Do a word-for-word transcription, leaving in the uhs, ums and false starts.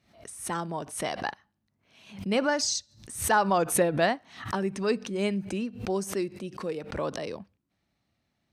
samo od sebe. Ne baš samo od sebe, ali tvoji klijenti postaju ti koji je prodaju.